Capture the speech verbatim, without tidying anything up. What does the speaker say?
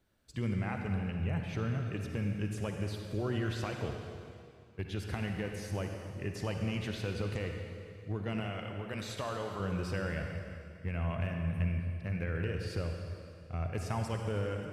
doing the math, and, and yeah, sure enough, it's been, it's like this four-year cycle. It just kind of gets like, it's like nature says, okay, we're gonna, we're gonna start over in this area, you know, and, and, and there it is. So uh, it sounds like the,